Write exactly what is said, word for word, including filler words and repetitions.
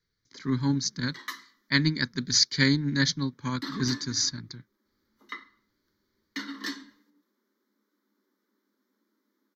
through Homestead, ending at the Biscayne National Park Visitors Center.